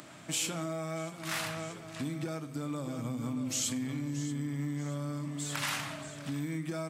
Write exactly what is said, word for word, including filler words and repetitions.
شب دیگر دلم شیر است، دیگر